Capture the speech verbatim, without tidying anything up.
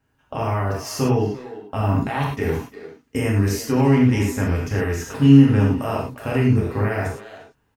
are so um, active in restoring these cemeteries, cleaning them up, cutting the grass,